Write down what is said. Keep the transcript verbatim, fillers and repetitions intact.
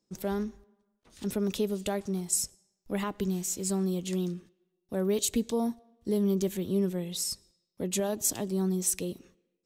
I'm from? I'm from a cave of darkness, where happiness is only a dream, where rich people live in a different universe, where drugs are the only escape.